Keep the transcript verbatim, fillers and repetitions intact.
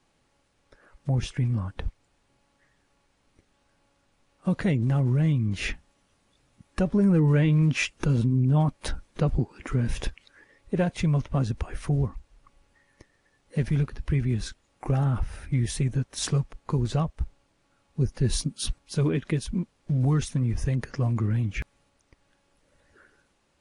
more streamlined. Okay, now range. Doubling the range does not double the drift. It actually multiplies it by four. If you look at the previous graph, you see that the slope goes up with distance, so it gets worse than you think at longer range.